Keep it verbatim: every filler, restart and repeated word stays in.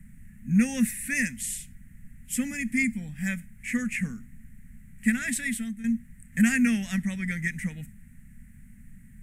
No offense. So many people have church hurt. Can I say something? And I know I'm probably going to get in trouble